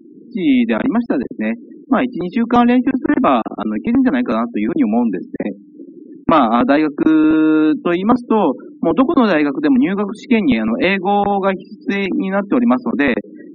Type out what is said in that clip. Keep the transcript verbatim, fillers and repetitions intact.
ちでありましたらですね、まあ、いち、にしゅうかん練習すれば、あの、いけるんじゃないかなというふうに思うんですね。まあ、大学と言いますと、もうどこの大学でも入学試験に、あの、英語が必須になっておりますので、